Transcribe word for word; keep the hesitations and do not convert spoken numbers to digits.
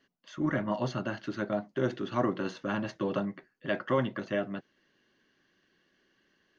Suurema osatähtsusega tööstusharudes vähenes toodang, elektroonikaseadmed